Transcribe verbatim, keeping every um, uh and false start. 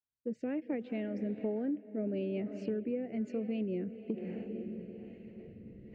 The Sci-Fi channels in Poland, Romania, Serbia and Slovenia.